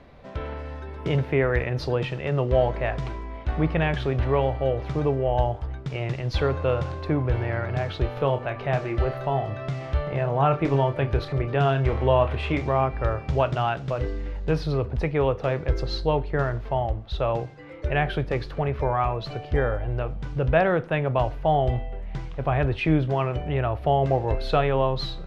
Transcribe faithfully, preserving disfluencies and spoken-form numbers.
inferior insulation in the wall cabinet. We can actually drill a hole through the wall and insert the tube in there and actually fill up that cavity with foam. And a lot of people don't think this can be done. You'll blow out the sheetrock or whatnot, but this is a particular type. It's a slow curing foam, so it actually takes twenty-four hours to cure. And the, the better thing about foam, if I had to choose one, you know, foam over cellulose,